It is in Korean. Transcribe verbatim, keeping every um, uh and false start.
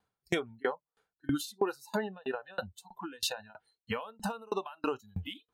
태우는겨. 그리고 시골에서 삼 일만 일하면 초콜릿이 아니라 연탄으로도 만들어주는디.